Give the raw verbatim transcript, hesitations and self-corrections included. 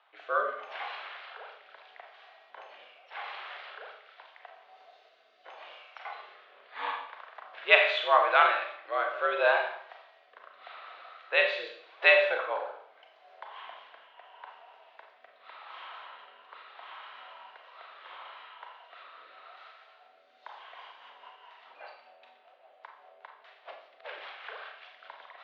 Confirm. Yes, right, we've done it. Right, through there. This is difficult.